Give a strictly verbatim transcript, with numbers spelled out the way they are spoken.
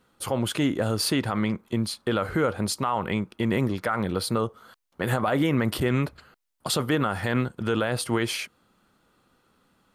Jeg tror måske, jeg havde set ham en, en, eller hørt hans navn en, en enkelt gang eller sådan noget. Men han var ikke en, man kendte. Og så vinder han The Last Wish.